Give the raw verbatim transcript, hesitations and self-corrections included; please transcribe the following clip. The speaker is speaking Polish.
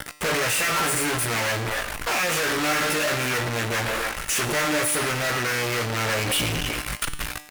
Podlasiaków dwóch znałem, a żeglarty ani jednego. Przypomniał sobie nagle jednoręki.